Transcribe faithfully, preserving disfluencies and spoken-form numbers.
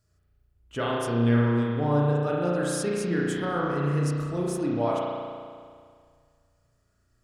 Johnson narrowly won another six-year term in his closely watched